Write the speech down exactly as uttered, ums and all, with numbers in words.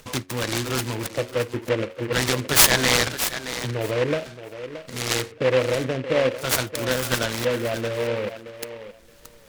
tipo de libros, me gusta todo tipo de lectura. Yo empecé a leer novela, eh, pero realmente a estas alturas de la vida ya leo